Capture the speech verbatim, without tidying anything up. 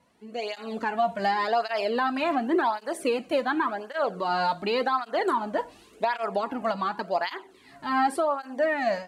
இந்த கருவேப்பிலை அலோவேரா எல்லாமே வந்து நான் வந்து சேர்த்தே தான் நான் வந்து அப்படியே தான் வந்து நான் வந்து வேற ஒரு பாட்டிலுக்குள்ள மாற்ற போகிறேன். ஸோ வந்து